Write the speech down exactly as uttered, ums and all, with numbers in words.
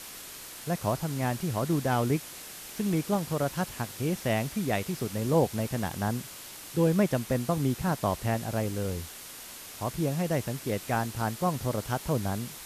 และขอทำงานที่หอดูดาวลิกซึ่งมีกล้องโทรทัศน์หักเหแสงที่ใหญ่ที่สุดในโลกในขณะนั้นโดยไม่จำเป็นต้องมีค่าตอบแทนอะไรเลยขอเพียงให้ได้สังเกตการผ่านกล้องโทรทัศน์เท่านั้น